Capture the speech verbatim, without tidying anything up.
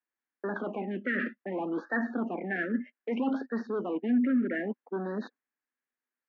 La fraternitat o l'amistat fraternal és l'expressió del vincle moral que uneix